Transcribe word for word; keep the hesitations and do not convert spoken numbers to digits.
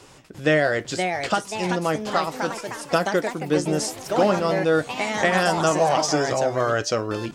There, it just there, cuts just into cuts my into profits. It's not good for business. It's going under, and the loss is over. It's a really